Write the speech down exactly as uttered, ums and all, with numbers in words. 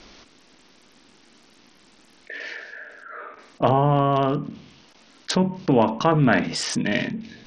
あー、ちょっとわかんないですね。